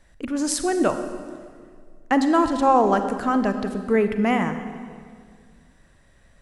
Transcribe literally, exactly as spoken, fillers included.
It was a swindle, and not at all like the conduct of a great man.